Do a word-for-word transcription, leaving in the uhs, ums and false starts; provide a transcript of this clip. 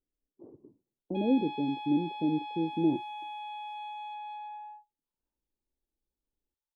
An older gentleman tends to his net.